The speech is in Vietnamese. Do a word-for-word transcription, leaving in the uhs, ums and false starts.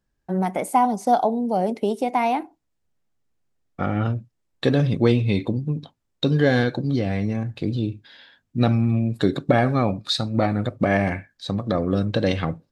Mà tại sao hồi xưa ông với Thúy chia tay á? À, cái đó thì quen thì cũng tính ra cũng dài nha, kiểu gì năm từ cấp ba đúng không, xong ba năm cấp ba xong bắt đầu lên tới đại học